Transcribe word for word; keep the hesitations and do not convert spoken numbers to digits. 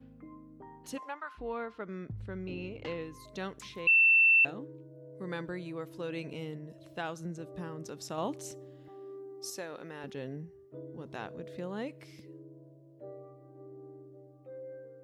Tip number four from, from me is don't shake. Remember, you are floating in thousands of pounds of salt. So imagine what that would feel like.